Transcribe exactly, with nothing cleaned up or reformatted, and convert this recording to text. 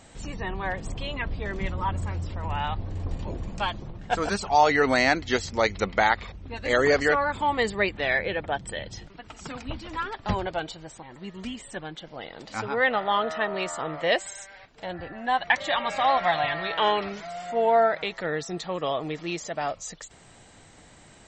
season where skiing up here made a lot of sense for a while. But so is this all your land, just like the back yeah, area of your... So our home is right there. It abuts it. But, so we do not own a bunch of this land. We lease a bunch of land. So uh-huh. we're in a long-time lease on this. And not, actually almost all of our land. We own four acres in total, and we lease about six...